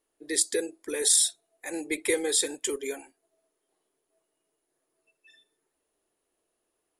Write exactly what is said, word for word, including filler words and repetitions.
distant place and became a centurion.